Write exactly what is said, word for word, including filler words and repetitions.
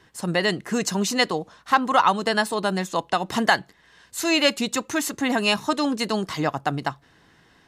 선배는 그 정신에도 함부로 아무데나 쏟아낼 수 없다고 판단. 수일의 뒤쪽 풀숲을 향해 허둥지둥 달려갔답니다.